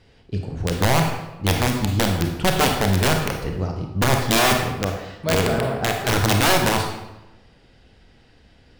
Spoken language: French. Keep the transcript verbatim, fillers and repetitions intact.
Et qu'on voit donc des gens qui viennent de tout autre univers, qui vont peut-être voir des banquiers, qui vont ouais, euh, ouais. arriver dans